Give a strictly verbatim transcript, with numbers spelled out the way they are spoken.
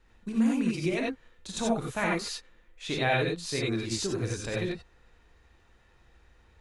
We may meet again, to talk of thanks," she added, seeing that he still hesitated.